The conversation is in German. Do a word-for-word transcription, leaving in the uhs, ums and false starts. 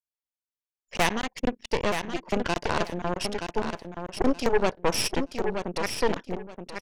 Ferner knüpfte er die Konrad-Adenauer-Stiftung und die Robert-Bosch-Stiftung Kontakte nach